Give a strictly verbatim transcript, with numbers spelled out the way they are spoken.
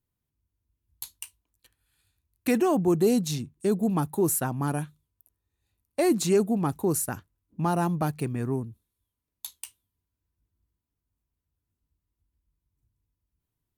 Kedu obodo eji egwu Makossa mara? Eji egwu Makossa mara mba Cameroon.